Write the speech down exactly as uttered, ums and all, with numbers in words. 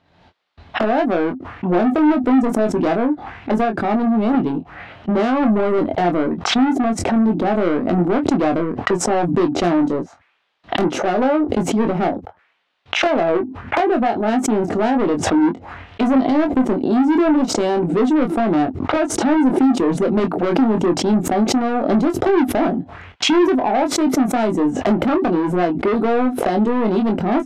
However, one thing that brings us all together is our common humanity. Now more than ever, teams must come together and work together to solve big challenges. And Trello is here to help. Trello, part of Atlassian's Collaborative Suite, is an app with an easy-to-understand visual format, plus tons of features that make working with your team functional and just plain fun. Teams of all shapes and sizes, and companies like Google, Fender, and even Costco